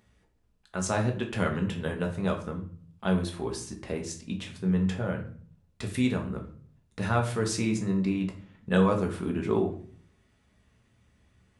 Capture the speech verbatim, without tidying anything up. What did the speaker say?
As I had determined to know nothing of them, I was forced to taste each of them in turn, to feed on them, to have for a season indeed no other food at all.